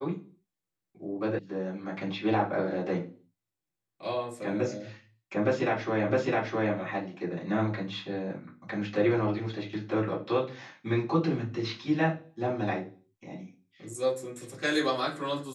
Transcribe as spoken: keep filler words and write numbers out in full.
قوي، وبدأ ما كانش بيلعب آه، دايما. اه ف كان بس كان بس يلعب شويه بس يلعب شويه محلي كده، انما ما كانش ما كانوش تقريبا واخدينه في تشكيله دوري الابطال من كتر ما التشكيله لما لعب يعني. بالظبط، انت تخيل يبقى معاك رونالدو